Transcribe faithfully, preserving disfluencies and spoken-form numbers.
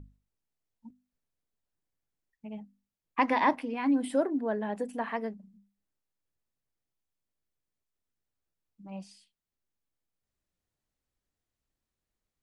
حاجة حاجة أكل يعني وشرب، ولا هتطلع حاجة؟ ماشي.